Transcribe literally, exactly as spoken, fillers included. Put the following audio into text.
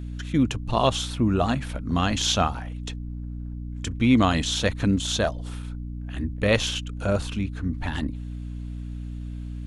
you to pass through life at my side, to be my second self and best earthly companion.